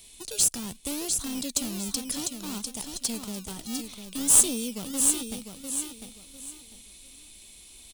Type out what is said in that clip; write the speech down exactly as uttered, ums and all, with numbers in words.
After Scott thereupon determined to cut off that particular button and see what would happen.